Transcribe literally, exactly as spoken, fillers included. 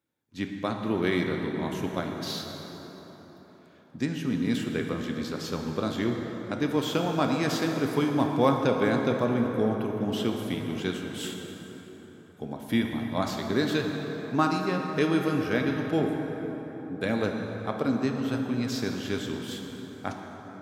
de padroeira do nosso país. Desde o início da evangelização no Brasil, a devoção a Maria sempre foi uma porta aberta para o encontro com o seu Filho Jesus. Como afirma a nossa Igreja, Maria é o Evangelho do povo. Dela aprendemos a conhecer Jesus, a